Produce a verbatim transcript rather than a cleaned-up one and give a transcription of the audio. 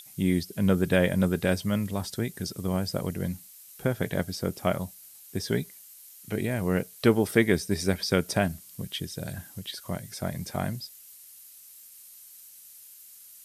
used Another Day, Another Desmond last week, because otherwise that would have been perfect episode title this week. But yeah, we're at double figures. This is episode ten, which is uh, which is quite exciting times.